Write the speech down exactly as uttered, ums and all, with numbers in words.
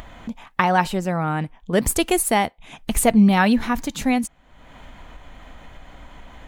Eyelashes are on, lipstick is set, except now you have to trans-